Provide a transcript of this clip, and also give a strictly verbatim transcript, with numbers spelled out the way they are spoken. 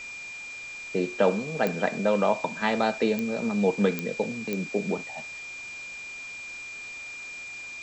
thì trống rảnh rảnh đâu đó khoảng hai ba tiếng nữa mà một mình nữa cũng thì cũng buồn thật.